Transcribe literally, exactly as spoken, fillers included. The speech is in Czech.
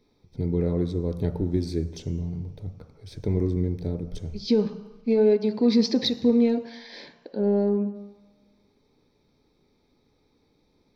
nebo realizovat nějakou vizi třeba, nebo tak. Jestli tomu rozumím tak dobře. Jo, jo, jo, děkuju, že jsi to připomněl. Uh...